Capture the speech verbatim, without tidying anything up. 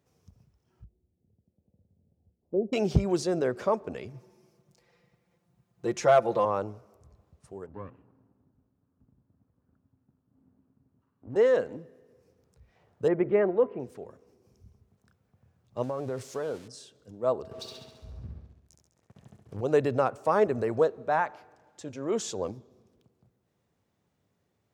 Thinking he was in their company, they traveled on for a day. Then they began looking for him among their friends and relatives. And when they did not find him, they went back to Jerusalem